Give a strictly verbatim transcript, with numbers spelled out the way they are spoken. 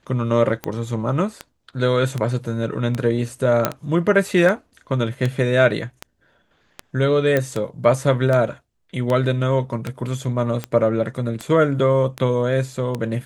con uno de recursos humanos. Luego de eso vas a tener una entrevista muy parecida con el jefe de área. Luego de eso vas a hablar igual de nuevo con recursos humanos para hablar con el sueldo, todo eso,